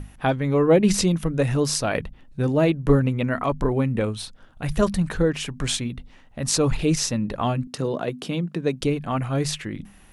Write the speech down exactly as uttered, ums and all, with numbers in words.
Having already seen from the hillside the light burning in our upper windows, I felt encouraged to proceed, and so hastened on till I came to the gate on High Street.